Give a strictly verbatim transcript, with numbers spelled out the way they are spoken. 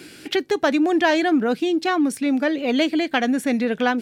லட்சத்து பதிமூன்றாயிரம் ரோஹிஞ்சா முஸ்லிம்கள் எல்லைகளை கடந்து சென்றிருக்கலாம்